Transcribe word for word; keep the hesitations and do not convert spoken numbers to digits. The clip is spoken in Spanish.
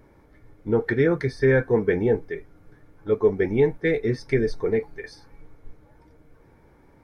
No creo que sea conveniente. Lo conveniente es que desconectes.